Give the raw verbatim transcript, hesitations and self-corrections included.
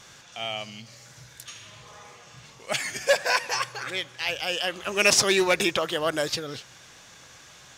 Um, Wait, I, I, I'm going to show you what he's talking about natural.